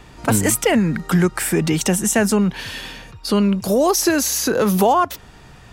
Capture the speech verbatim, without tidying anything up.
Was hm. ist denn Glück für dich? Das ist ja so ein, so ein großes Wort.